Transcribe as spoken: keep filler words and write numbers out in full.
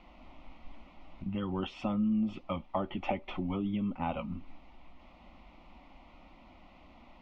There were sons of architect William Adam.